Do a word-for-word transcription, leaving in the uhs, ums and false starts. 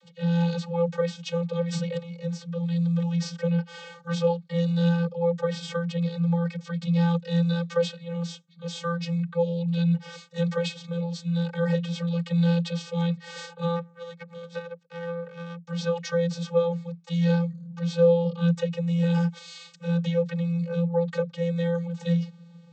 Uh, as oil prices jumped, obviously any instability in the Middle East is going to result in uh, oil prices surging and the market freaking out, and uh, precious, you know, a surge in gold and, and precious metals, and uh, our hedges are looking uh, just fine. Uh, really good moves out of our uh, Brazil trades as well, with the uh, Brazil uh, taking the uh, uh, the opening uh, World Cup game there with a